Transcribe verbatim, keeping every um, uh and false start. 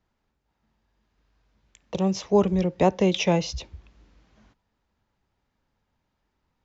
трансформеры пятая часть